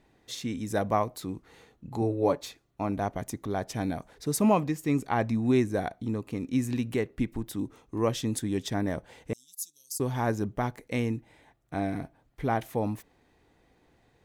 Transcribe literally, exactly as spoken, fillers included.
she is about to go watch on that particular channel. So some of these things are the ways that, you know, can easily get people to rush into your channel. And YouTube also has a back end uh, platform